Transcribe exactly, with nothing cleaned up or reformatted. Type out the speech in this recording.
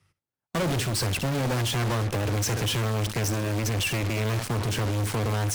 A Radicsúszás mai adásában természetesen most kezdene a vizes régió legfontosabb információ.